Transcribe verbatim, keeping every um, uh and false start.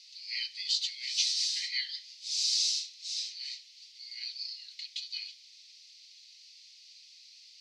We have these two inches right here. Okay, go ahead and mark it to the